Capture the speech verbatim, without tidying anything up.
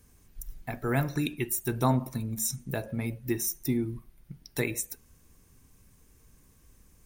Apparently it's the dumplings that made this stew taste.